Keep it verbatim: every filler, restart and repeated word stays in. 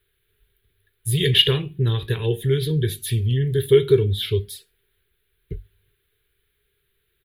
Sie entstand nach der Auflösung des zivilen Bevölkerungsschutz.